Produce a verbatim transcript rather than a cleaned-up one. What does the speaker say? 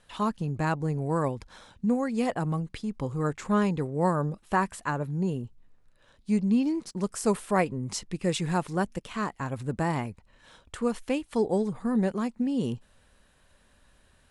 talking, babbling world, nor yet among people who are trying to worm facts out of me. You needn't look so frightened because you have let the cat out of the bag, to a faithful old hermit like me.